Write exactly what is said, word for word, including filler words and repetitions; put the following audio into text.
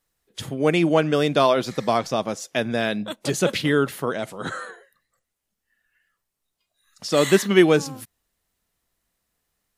twenty-one million dollars at the box office and then disappeared forever. So this movie was